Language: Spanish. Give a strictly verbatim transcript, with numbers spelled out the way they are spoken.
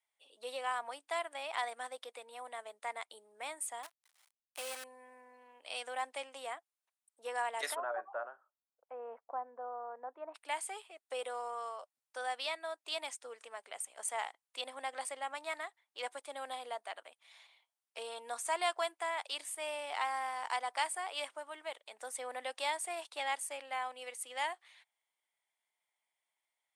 Yo llegaba muy tarde, además de que tenía una ventana inmensa en, eh, durante el día. Llegaba a la ¿Qué casa, es una ventana? Eh, cuando no tienes clases, pero todavía no tienes tu última clase. O sea, tienes una clase en la mañana y después tienes una en la tarde. Eh, no sale a cuenta irse a, a la casa y después volver. Entonces uno lo que hace es quedarse en la universidad